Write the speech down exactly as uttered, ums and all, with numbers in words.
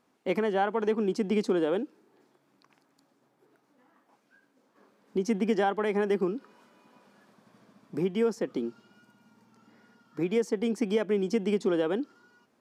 এখানে যাওয়ার পরে দেখুন নিচের দিকে চলে যাবেন। নিচের দিকে যাওয়ার পরে এখানে দেখুন ভিডিও সেটিং, ভিডিও সেটিংসে গিয়ে আপনি নিচের দিকে চলে যাবেন।